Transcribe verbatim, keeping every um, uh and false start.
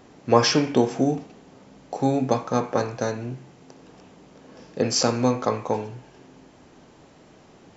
Mushroom Tofu Kuih Bakar Pandan and Sambal Kangkong